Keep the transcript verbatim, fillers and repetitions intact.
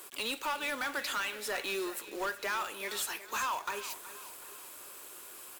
And you probably remember times that you've worked out and you're just like, wow, I